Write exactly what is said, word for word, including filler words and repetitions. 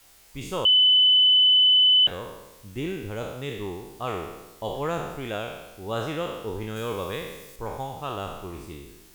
পিছত দিল ধড়কনে দো আৰু অপৰাধ থ্ৰিলাৰ ৱাজিৰত অভিনয়ৰ বাবে প্ৰশংসা লাভ কৰিছিল।